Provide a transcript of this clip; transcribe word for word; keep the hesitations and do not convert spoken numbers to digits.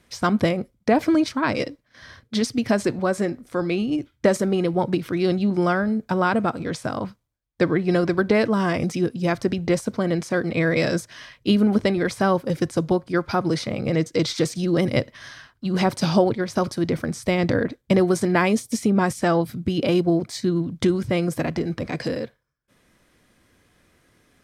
something, definitely try it. Just because it wasn't for me doesn't mean it won't be for you. And you learn a lot about yourself. There were, you know, there were deadlines. You you have to be disciplined in certain areas, even within yourself. If it's a book you're publishing and it's it's just you in it, you have to hold yourself to a different standard. And it was nice to see myself be able to do things that I didn't think I could.